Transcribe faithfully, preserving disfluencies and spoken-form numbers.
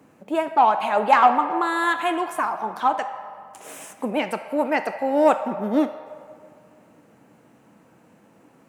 ที่ยังต่อแถวยาวมากๆให้ลูกสาวของเขาแต่กูไม่อยากจะพูดไม่อยากจะพูด